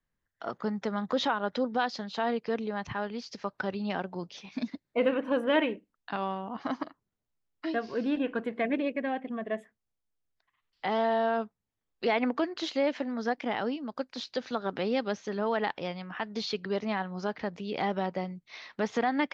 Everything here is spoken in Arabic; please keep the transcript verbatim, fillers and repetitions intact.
كنت منكوشة على طول بقى عشان شعري كيرلي، ما تحاوليش تفكريني ارجوكي. ايه ده، بتهزري؟ اه. طب قولي لي، كنت بتعملي ايه كده وقت المدرسة؟ آه، يعني ما كنتش ليا في المذاكرة قوي، ما كنتش طفلة غبية، بس اللي هو لا يعني ما حدش يجبرني على المذاكرة دي ابدا. بس رنا